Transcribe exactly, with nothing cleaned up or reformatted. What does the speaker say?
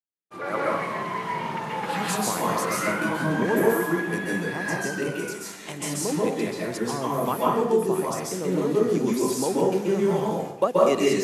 House fires have become more frequent in the past decades, and smoke detectors are a vital device in the event you smoke in your home. But it is